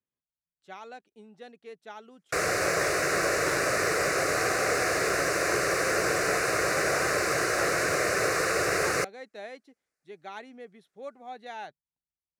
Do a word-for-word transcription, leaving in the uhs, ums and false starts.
चालक इंजन के चालू छोड़ि लगैत अछि जे गाड़ी में विस्फोट भऽ जायत।